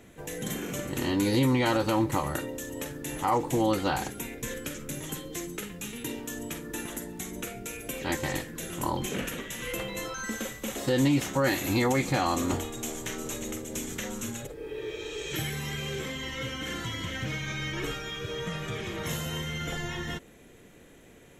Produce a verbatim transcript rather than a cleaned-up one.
And he's even got his own color. How cool is that? Okay, well... Sydney Sprint, here we come.